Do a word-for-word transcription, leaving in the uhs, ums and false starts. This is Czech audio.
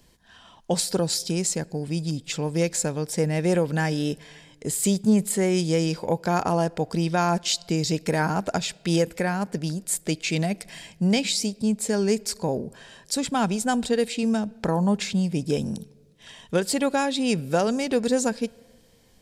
Ostrosti, s jakou vidí člověk, se vlci nevyrovnají. Sítnici jejich oka ale pokrývá čtyřikrát až pětkrát víc tyčinek než sítnici lidskou, což má význam především pro noční vidění. Vlci dokáží velmi dobře zachytit